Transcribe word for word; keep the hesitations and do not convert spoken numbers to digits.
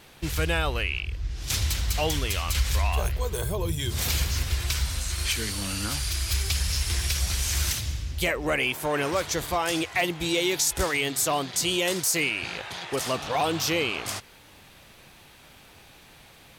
finale. Only on Prime. Jack, what the hell are you? Sure you want to know? Get ready for an electrifying N B A experience on T N T with LeBron James,